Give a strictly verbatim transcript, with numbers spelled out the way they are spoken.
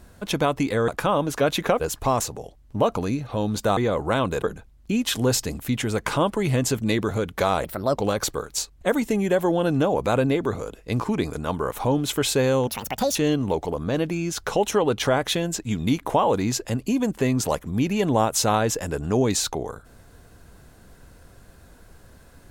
Much about the area dot com has got you covered as possible. Luckily, Homes dot area around it. Each listing features a comprehensive neighborhood guide from local experts. Everything you'd ever want to know about a neighborhood, including the number of homes for sale, transportation, local amenities, cultural attractions, unique qualities, and even things like median lot size and a noise score.